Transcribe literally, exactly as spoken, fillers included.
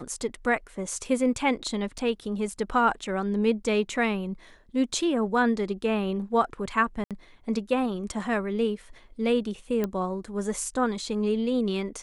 at breakfast his intention of taking his departure on the midday train, Lucia wondered again what would happen, and again, to her relief, Lady Theobald was astonishingly lenient.